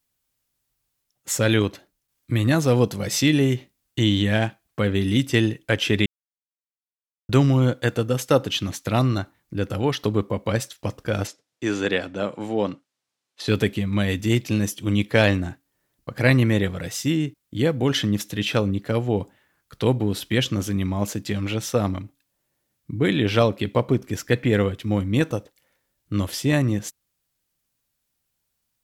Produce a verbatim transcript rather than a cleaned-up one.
Салют, меня зовут Василий, и я повелитель очередей. Думаю, это достаточно странно для того, чтобы попасть в подкаст из ряда вон. Все-таки моя деятельность уникальна. По крайней мере, в России я больше не встречал никого, кто бы успешно занимался тем же самым. Были жалкие попытки скопировать мой метод, но все они